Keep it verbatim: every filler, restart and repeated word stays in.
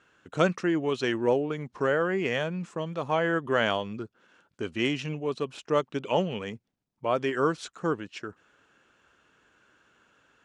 The country was a rolling prairie, and from the higher ground the vision was obstructed only by the earth's curvature.